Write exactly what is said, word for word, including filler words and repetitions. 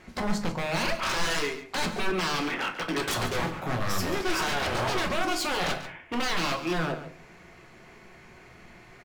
通してこうはいそんな雨だったんですけどそうですか今どうでしょう今はもう